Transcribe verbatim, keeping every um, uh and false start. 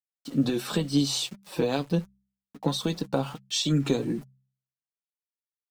de Friedrich Werth construite par Schinkel.